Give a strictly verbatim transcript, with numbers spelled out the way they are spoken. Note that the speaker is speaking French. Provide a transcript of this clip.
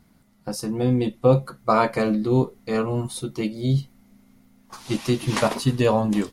À cette même époque, Barakaldo et Alonsotegui étaient une partie d'Erandio.